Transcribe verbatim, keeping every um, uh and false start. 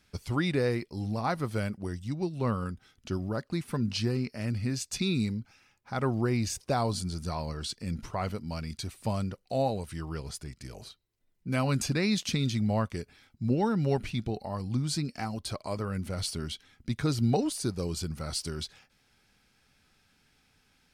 a three-day live event where you will learn directly from Jay and his team how to raise thousands of dollars in private money to fund all of your real estate deals. Now, in today's changing market, more and more people are losing out to other investors because most of those investors